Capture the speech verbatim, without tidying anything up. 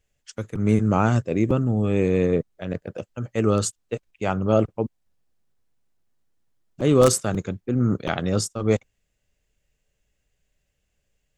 مش فاكر مين معاها تقريبا، ويعني كانت افلام حلوه يا اسطى، بتحكي عن بقى الحب. ايوه يا اسطى، يعني كان فيلم يعني يا اسطى بيحكي.